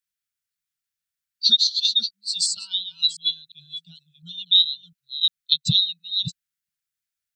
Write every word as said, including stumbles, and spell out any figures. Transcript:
Christian society in America has gotten really bad at telling